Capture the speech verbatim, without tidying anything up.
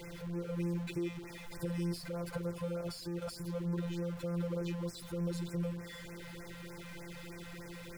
Mravinky, který zkrátka takhle asi, asi to tak bude, že ta nevraží prostě mezi těmi